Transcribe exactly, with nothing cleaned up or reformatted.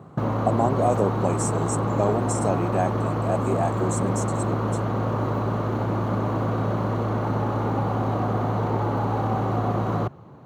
Among other places, Bowen studied acting at the Actors Institute.